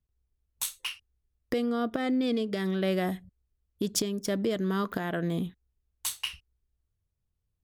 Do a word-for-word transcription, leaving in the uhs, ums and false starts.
Piŋo pe aneni gang lega i ceng cabit ma okato ni.